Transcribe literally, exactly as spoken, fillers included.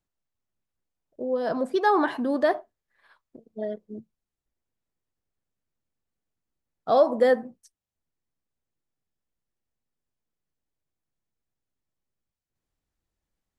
ومفيدة ومحدودة. اه بجد.